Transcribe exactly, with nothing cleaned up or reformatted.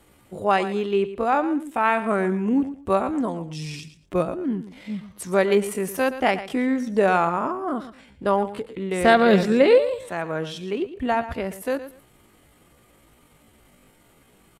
broyer les pommes, faire un mou de pomme, donc du jus de pomme. Tu vas laisser ça, ta cuve dehors. Donc, le, ça va geler? Ça va geler. Puis là, après ça,